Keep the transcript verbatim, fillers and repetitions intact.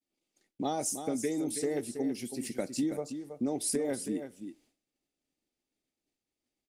Mas, Mas também não serve como justificativa, não serve